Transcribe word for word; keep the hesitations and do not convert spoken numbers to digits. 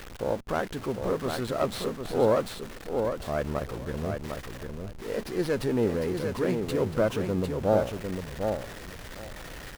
For practical purposes of support, support, cried Michael Grimley. Michael Grimley. It is at any rate a great deal better than the ball.